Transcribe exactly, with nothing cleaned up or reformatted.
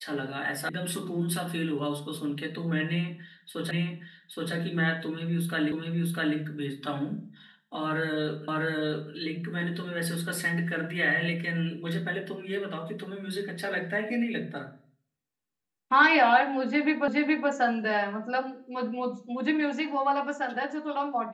अच्छा लगा, ऐसा एकदम सुकून सा फ़ील हुआ उसको सुन के, तो मैंने सोचा ने सोचा कि मैं तुम्हें भी उसका लि तुम्हें भी उसका लिंक भेजता हूँ। और और लिंक मैंने तुम्हें वैसे उसका सेंड कर दिया है, लेकिन मुझे पहले तुम ये बताओ कि तुम्हें म्यूज़िक अच्छा लगता है कि नहीं लगता? हाँ यार, मुझे भी मुझे भी पसंद है। मतलब मुझ, मुझ, मुझे म्यूजिक वो वाला पसंद है जो थोड़ा